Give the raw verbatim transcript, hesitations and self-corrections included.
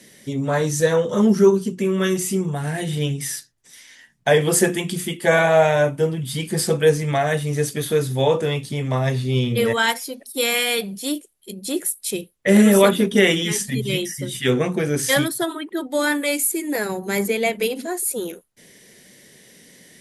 E, mas é um, é um jogo que tem umas imagens. Aí você tem que ficar dando dicas sobre as imagens e as pessoas votam em que imagem. Eu acho que é Di- Dixit. Eu não É, eu sei acho que é pronunciar isso, direito. Dixit, alguma coisa Eu assim. não sou muito boa nesse, não, mas ele é bem facinho.